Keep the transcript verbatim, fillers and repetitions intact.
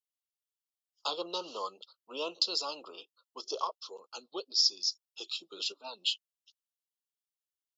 Agamemnon re-enters angry with the uproar and witnesses Hecuba's revenge.